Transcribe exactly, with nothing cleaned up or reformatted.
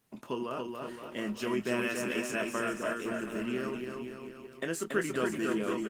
pull up, pull up and Joey Badass and A$AP Ferg are in the video, and it's a pretty dope video.